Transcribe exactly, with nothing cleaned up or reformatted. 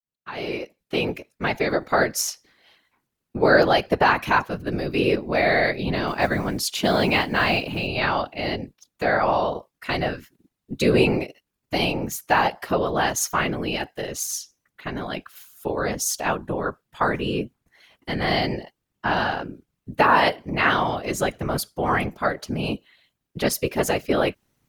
I think my favorite parts were like the back half of the movie where, you know, everyone's chilling at night, hanging out, and they're all kind of doing things that coalesce finally at this kind of like forest outdoor party. And then um, that now is like the most boring part to me, just because I feel like